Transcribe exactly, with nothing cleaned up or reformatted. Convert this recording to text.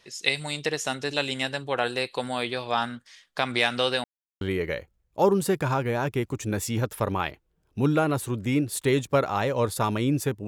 Es, es muy interesante la línea temporal de cómo ellos van cambiando de लिए गए और उनसे कहा गया कि कुछ नसीहत फरमाएं। मुल्ला नसरुद्दीन स्टेज पर आए और सामईन से